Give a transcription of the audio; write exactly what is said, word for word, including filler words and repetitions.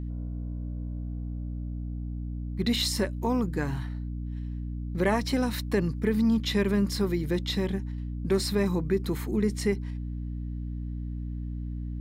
Když se Olga vrátila v ten první červencový večer do svého bytu v ulici,